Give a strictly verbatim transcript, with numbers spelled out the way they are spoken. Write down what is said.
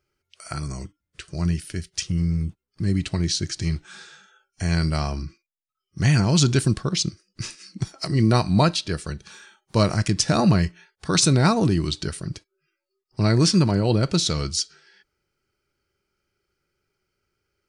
I don't know, twenty fifteen, maybe twenty sixteen. And, um, man, I was a different person. I mean, not much different, but I could tell my personality was different. When I listened to my old episodes,